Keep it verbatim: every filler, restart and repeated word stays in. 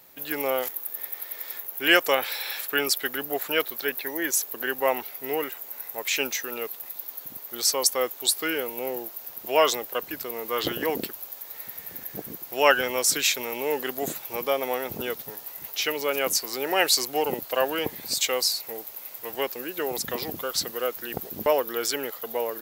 Середина лета, в принципе, грибов нету, третий выезд, по грибам ноль, вообще ничего нет. Леса стоят пустые, но влажные, пропитанные, даже елки влагой насыщенные, но грибов на данный момент нету. Чем заняться? Занимаемся сбором травы. Сейчас вот в этом видео расскажу, как собирать липу. Рыбалок для зимних рыбалок.